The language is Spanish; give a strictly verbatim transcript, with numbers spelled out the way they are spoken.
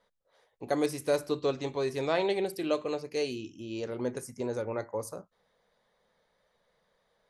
En cambio, si estás tú todo el tiempo diciendo, ay, no, yo no estoy loco, no sé qué, y, y realmente sí tienes alguna cosa.